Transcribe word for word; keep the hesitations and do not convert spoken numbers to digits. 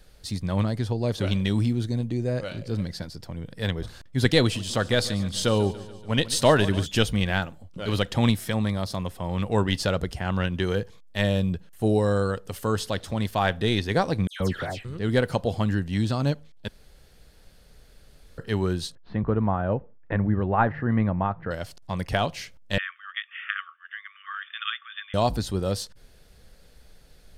He's known Ike his whole life, so right. he knew he was going to do that. Right. It doesn't make sense that Tony would. Anyways, he was like, yeah, we should just start guessing. So when it started, it was just me and Animal. Right. It was like Tony filming us on the phone, or we'd set up a camera and do it. And for the first like twenty-five days, they got like no traction. They would get a couple hundred views on it. It was Cinco de Mayo, and we were live streaming a mock draft on the couch. And we were getting hammered. We were drinking more, and Ike was in the office with us.